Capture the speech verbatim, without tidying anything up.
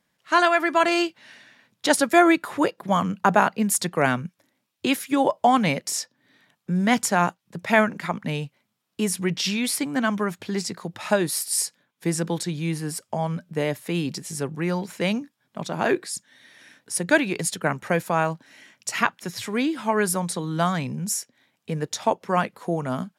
Hello, everybody. Just a very quick one about Instagram. If you're on it, Meta, the parent company, is reducing the number of political posts visible to users on their feed. This is a real thing, not a hoax. So go to your Instagram profile, tap the three horizontal lines in the top right corner